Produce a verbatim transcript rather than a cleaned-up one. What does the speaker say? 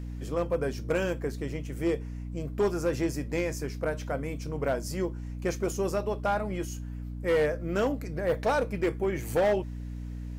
As lâmpadas brancas que a gente vê em todas as residências praticamente no Brasil, que as pessoas adotaram isso. É, não, é claro que depois volta